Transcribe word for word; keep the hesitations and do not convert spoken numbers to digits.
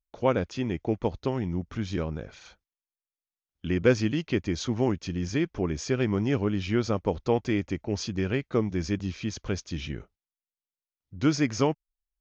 croix latine et comportant une ou plusieurs nefs. Les basiliques étaient souvent utilisés pour les cérémonies religieuses importantes et étaient considérés comme des édifices prestigieux. Deux exemples